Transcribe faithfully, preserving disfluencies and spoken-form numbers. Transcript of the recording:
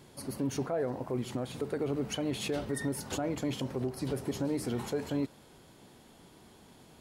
W związku z tym szukają okoliczności do tego, żeby przenieść się, powiedzmy, z przynajmniej częścią produkcji w bezpieczne miejsce, żeby przenieść